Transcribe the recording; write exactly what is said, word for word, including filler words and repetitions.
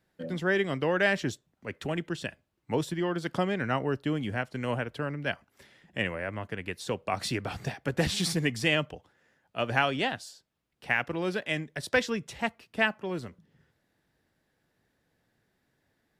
acceptance rating on DoorDash is like twenty percent. Most of the orders that come in are not worth doing. You have to know how to turn them down. Anyway, I'm not going to get soapboxy about that, but that's just an example of how, yes, capitalism, and especially tech capitalism,